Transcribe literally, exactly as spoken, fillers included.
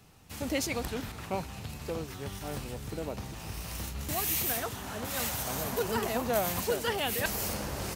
그럼 대신 이것 좀. 어, 잡아주세요. 아이고, 부담 받지. 도와주시나요? 아니면 아니, 혼자 해요? 혼자, 혼자. 아, 혼자 해야 돼요?